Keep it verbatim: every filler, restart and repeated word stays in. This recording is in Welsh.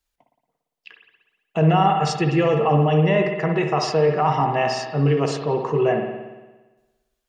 Yna astudiodd Almaeneg, Cymdeithaseg a Hanes ym Mhrifysgol Cwlen.